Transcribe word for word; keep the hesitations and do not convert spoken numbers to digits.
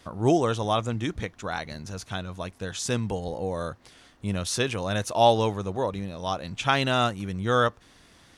rulers, a lot of them do pick dragons as kind of like their symbol or, you know, sigil. And it's all over the world, even a lot in China, even Europe.